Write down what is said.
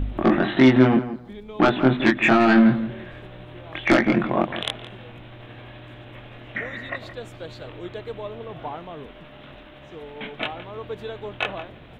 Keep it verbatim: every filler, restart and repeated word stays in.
On the season, Westminster chime, striking clock. ওই জিনিসটা special, ওইটাকে বলা হলো বার্মা রোপ। সো বার্মা রোপে যেটা করতে হয়